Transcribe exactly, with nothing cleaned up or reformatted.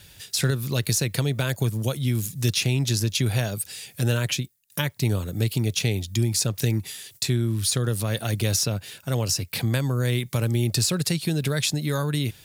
sort of, like I said, coming back with what you've, the changes that you have, and then actually acting on it, making a change, doing something to sort of, I, I guess, uh, I don't want to say commemorate, but I mean, to sort of take you in the direction that you're already